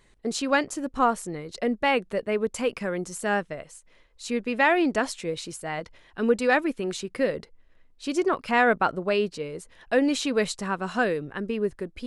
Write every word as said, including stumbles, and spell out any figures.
and she went to the parsonage and begged that they would take her into service. She would be very industrious, she said, and would do everything she could. She did not care about the wages, only she wished to have a home and be with good people.